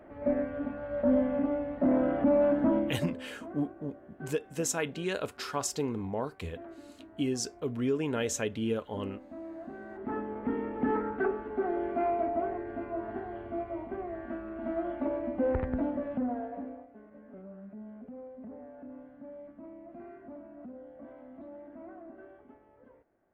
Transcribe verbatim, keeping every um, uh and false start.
And w- w- th- this idea of trusting the market is a really nice idea on